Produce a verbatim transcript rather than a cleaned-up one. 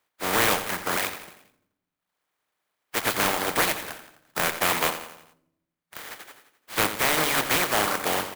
real information. Because no one will bring it to them. That's down below. So can you be vulnerable